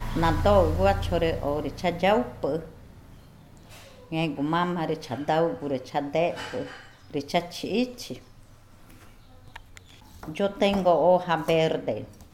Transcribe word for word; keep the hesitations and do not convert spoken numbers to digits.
나도 우아초래 어리 찾아오빠 ngày của mama hari chadau gure chade richachi yo tengo hoja verde